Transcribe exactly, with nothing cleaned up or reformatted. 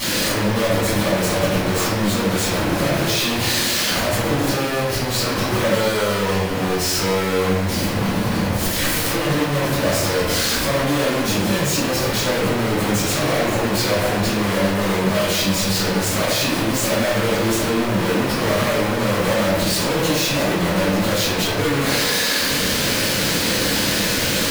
promovată fiecare salată de frumuță de sănătate și a făcut frumusețe cu care să folosească familia lui invenții, în special de cum invenții salari, evoluția continuă la nivelul mare și instituțiile de stat și lista neagră este lungă de lucru la care Uniunea Europeană a închis ochii și a indicat și începetul.